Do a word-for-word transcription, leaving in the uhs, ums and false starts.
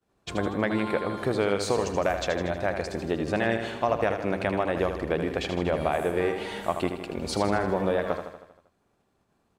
Meg, meg közö, szoros barátság miatt elkezdtünk így együtt zenélni. Alapjáraton nekem van egy aktív együttesem, ugye a By The Way, akik szóval nem gondolják a